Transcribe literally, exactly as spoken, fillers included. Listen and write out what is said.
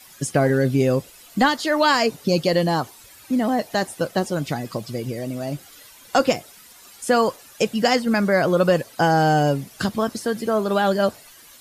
start a review. Not sure why. Can't get enough. You know what? That's the, that's what I'm trying to cultivate here anyway. Okay. So if you guys remember a little bit, a uh, couple episodes ago, a little while ago,